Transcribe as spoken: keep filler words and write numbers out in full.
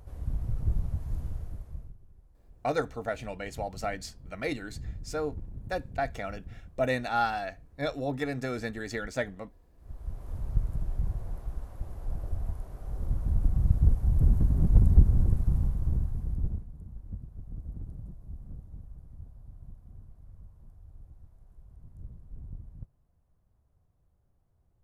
other professional baseball besides the majors, so that that counted. But in uh, we'll get into his injuries here in a second. But